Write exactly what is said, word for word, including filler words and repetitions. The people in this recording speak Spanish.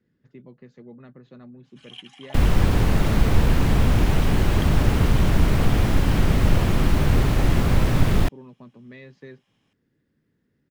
tipo que se vuelve una persona muy superficial. Por unos cuantos meses.